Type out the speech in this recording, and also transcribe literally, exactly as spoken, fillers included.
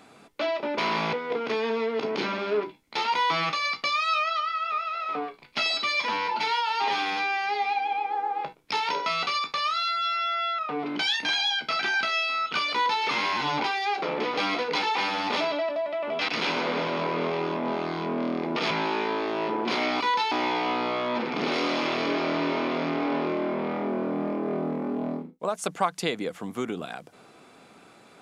Well, that's the Proctavia from Voodoo Lab.